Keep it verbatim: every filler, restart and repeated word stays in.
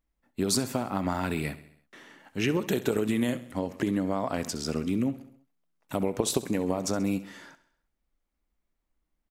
Jozefa a Márie. Život tejto rodine ho ovplyvňoval aj cez rodinu a bol postupne uvádzaný